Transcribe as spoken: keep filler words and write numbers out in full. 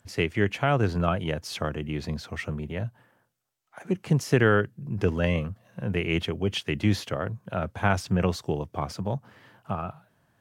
Say if your child has not yet started using social media, I would consider delaying the age at which they do start, uh, past middle school if possible. Uh,